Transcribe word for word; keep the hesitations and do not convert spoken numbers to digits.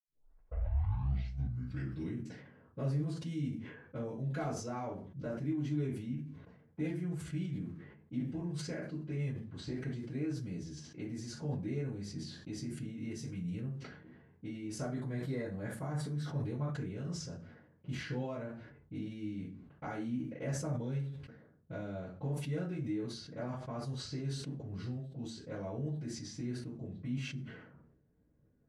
Me perdoe. Nós vimos que uh, um casal da tribo de Levi teve um filho e por um certo tempo, cerca de três meses, eles esconderam esse, esse filho, esse menino. E sabe como é que é? Não é fácil esconder uma criança que chora. E aí essa mãe, uh, confiando em Deus, ela faz um cesto com juncos, ela unta esse cesto com piche,